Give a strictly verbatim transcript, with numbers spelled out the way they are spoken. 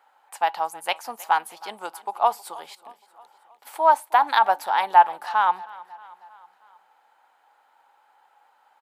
zweitausendsechsundzwanzig in Würzburg auszurichten. Bevor es dann aber zur Einladung kam,